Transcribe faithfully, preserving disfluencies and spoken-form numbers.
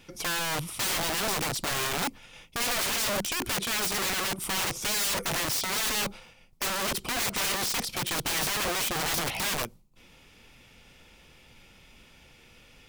through five and oh against Miami. He had two pitches, and he went for a third against Seattle, and it's put up there six pitches, but his evolution doesn't have it.